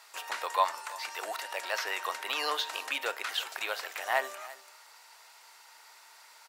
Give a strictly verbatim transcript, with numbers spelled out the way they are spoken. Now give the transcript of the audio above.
punto com. Si te gusta esta clase de contenidos, te invito a que te suscribas al canal